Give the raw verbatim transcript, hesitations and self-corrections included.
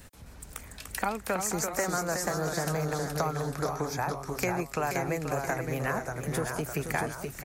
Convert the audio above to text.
Cal que el sistema de sanejament autònom proposat quedi clarament determinat i justificat.